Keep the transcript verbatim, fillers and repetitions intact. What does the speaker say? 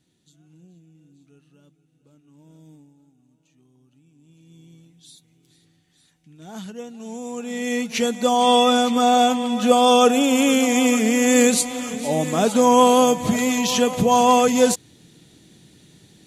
نور ربنا جاری است، نهر نوری که دائما جاری است، آمد و پیش پای